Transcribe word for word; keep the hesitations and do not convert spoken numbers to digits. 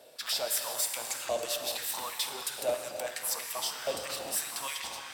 Du scheiß Ausblende, hab ich mich gefreut, hörte deine Battles und war schon halb nicht tot.